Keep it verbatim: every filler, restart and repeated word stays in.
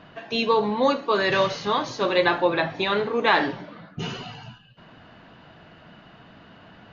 activo muy poderoso sobre la población rural.